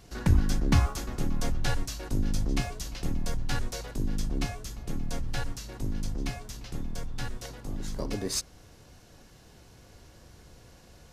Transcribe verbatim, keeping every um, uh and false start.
Just got the dis